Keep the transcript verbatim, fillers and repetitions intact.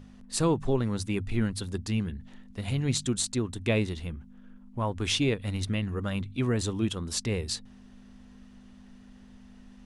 So appalling was the appearance of the demon that Henry stood still to gaze at him, while Bashir and his men remained irresolute on the stairs.